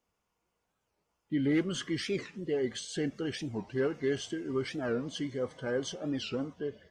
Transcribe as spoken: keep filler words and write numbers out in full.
Die Lebensgeschichten der exzentrischen Hotelgäste überschneiden sich auf teils amüsante